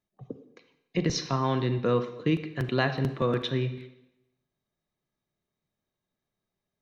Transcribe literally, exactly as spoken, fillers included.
It is found in both Greek and Latin poetry.